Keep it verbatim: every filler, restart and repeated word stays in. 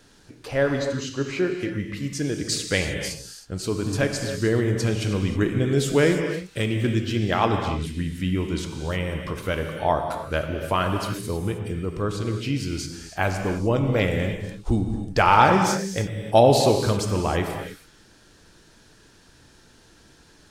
It carries through Scripture, it repeats and it expands. And so the text is very intentionally written in this way, and even the genealogies reveal this grand prophetic arc that will find its fulfillment in the person of Jesus as the one man who dies and also comes to life